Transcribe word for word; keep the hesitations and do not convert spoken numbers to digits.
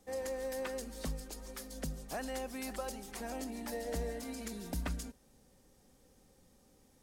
And everybody can relate.